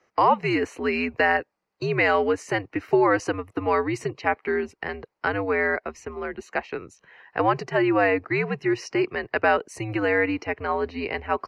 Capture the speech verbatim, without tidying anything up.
Obviously, that email was sent before some of the more recent chapters and unaware of similar discussions. I want to tell you I agree with your statement about singularity technology and how